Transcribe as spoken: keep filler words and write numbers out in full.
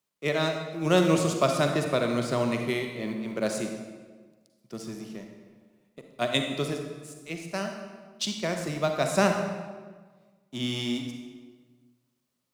era uno de nuestros pasantes para nuestra O N G en, en Brasil. Entonces dije, entonces esta chica se iba a casar y